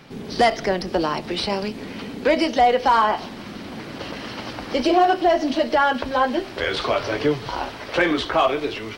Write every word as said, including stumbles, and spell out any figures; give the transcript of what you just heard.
Let's go into the library, shall we? Bridget's laid a fire. Did you have a pleasant trip down from London? Yes, quite, thank you. Train was crowded, as usual.